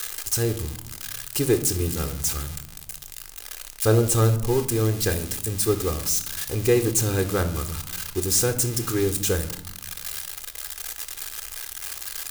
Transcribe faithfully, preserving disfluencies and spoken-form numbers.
The table. Give it to me, Valentine. Valentine poured the orangeade into a glass and gave it to her grandmother with a certain degree of dread.